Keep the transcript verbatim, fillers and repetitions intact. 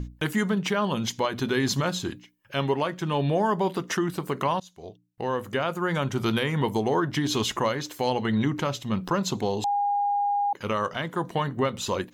If you've been challenged by today's message and would like to know more about the truth of the gospel or of gathering unto the name of the Lord Jesus Christ following New Testament principles, at our Anchor Point website